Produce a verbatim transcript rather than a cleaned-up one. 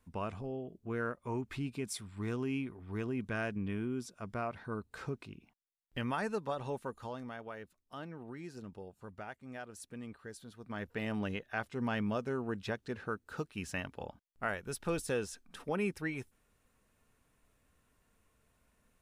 butthole where O P gets really, really bad news about her cookie. Am I the butthole for calling my wife unreasonable for backing out of spending Christmas with my family after my mother rejected her cookie sample? All right, this post has twenty-three